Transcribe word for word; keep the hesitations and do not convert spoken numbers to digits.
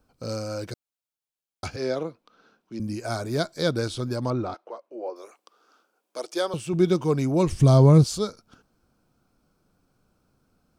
eh, air, quindi aria, e adesso andiamo all'acqua, water. Partiamo subito con i Wallflowers.